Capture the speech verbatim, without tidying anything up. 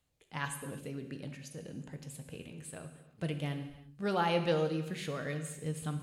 ask them if they would be interested in participating. So, but again, reliability for sure is, is something